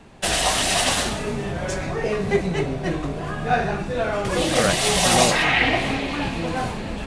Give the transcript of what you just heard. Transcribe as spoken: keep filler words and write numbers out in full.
Guys, I'm still around. All right.